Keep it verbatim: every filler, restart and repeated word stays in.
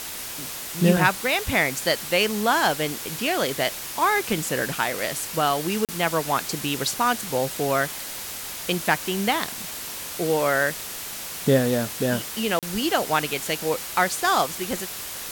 You yeah. have grandparents that they love and dearly that are considered high risk. Well, we would never want to be responsible for infecting them, or yeah, yeah, yeah. You know, we don't want to get sick or ourselves because it's